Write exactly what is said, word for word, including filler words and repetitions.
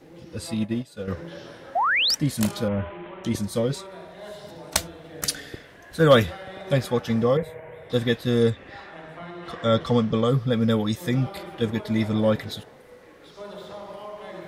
a C D, so decent, uh, decent size. So anyway, thanks for watching, guys. Don't forget to uh, comment below, let me know what you think. Don't forget to leave a like and subscribe.